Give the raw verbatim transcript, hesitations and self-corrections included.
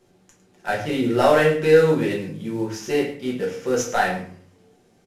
I hear you loud and clear when you said it the first time.